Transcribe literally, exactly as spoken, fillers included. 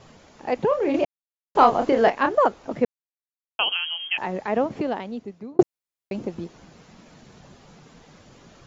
I don't really thought about it. Like I'm not okay. I I don't feel like I need to do something to be